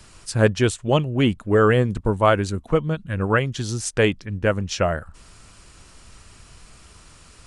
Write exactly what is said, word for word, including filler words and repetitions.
had just one week wherein to provide his equipment and arrange his estate in Devonshire.